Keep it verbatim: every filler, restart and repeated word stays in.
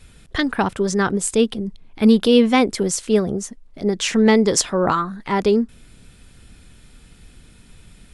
Pencroft was not mistaken, and he gave vent to his feelings in a tremendous hurrah, adding,